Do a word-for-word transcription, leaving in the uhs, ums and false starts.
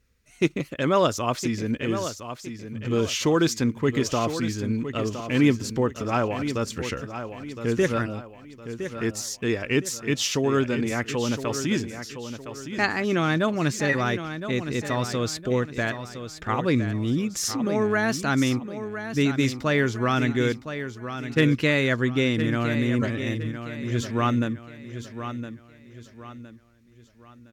M L S offseason is M L S offseason the M L S shortest and quickest offseason of off any of the sports that I watch. That's for sure. It's different. Uh, it's yeah, it's it's shorter than the actual N F L season. Yeah, you know, I don't want to say like it, it's also a sport that probably needs more rest. I mean, the, these players run a good ten K every game. You know what I mean? And you just run them. You just run them. You just run them.